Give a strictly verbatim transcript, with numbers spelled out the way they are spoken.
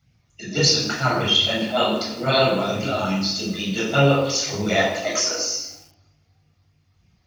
This encouraged and helped railroad lines to be developed throughout Texas.